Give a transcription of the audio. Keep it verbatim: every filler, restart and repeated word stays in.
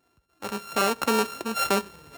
русалка на суше